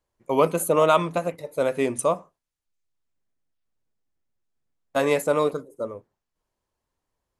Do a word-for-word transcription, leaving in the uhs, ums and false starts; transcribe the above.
هو انت الثانويه العامه بتاعتك كانت سنتين صح؟ تانية ثانوي وتالتة ثانوي.